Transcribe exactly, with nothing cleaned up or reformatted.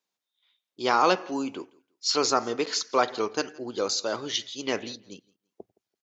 Já ale půjdu, slzami bych splatil ten úděl svého žití nevlídný.